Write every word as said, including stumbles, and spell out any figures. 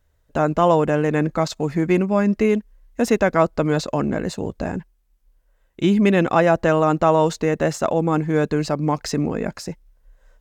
tämän taloudellinen kasvu hyvinvointiin ja sitä kautta myös onnellisuuteen. Ihminen ajatellaan taloustieteessä oman hyötynsä maksimoijaksi.